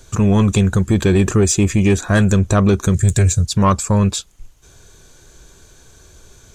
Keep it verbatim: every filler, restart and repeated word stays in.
One in computer literacy if you just hand them tablet computers and smartphones.